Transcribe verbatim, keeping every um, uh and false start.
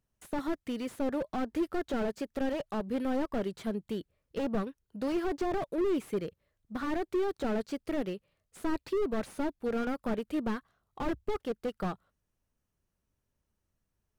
ଶହ ତିରିଶରୁ ଅଧିକ ଚଳଚ୍ଚିତ୍ରରେ ଅଭିନୟ କରିଛନ୍ତି ଏବଂ ଦୁଇ ହଜାର ଉଣେଇଶରେ ଭାରତୀୟ ଚଳଚ୍ଚିତ୍ରରେ ଷାଠିଏ ବର୍ଷ ପୂରଣ କରିଥିବା ଅଳ୍ପ କେତେକ